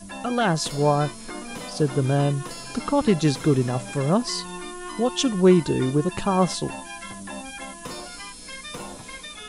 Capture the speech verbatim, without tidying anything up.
"Alas, wife," said the man, "the cottage is good enough for us. What should we do with a castle?"